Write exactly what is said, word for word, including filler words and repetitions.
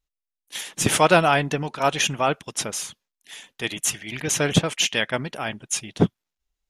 Sie fordern einen demokratischen Wahlprozess, der die Zivilgesellschaft stärker mit einbezieht.